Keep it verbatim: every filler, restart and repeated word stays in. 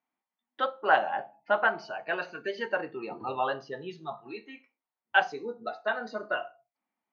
Tot plegat fa pensar que l'estratègia territorial del valencianisme polític ha sigut bastant encertada.